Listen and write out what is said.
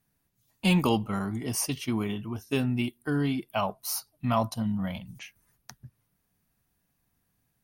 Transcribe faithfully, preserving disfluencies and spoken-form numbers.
Engelberg is situated within the Uri Alps mountain range.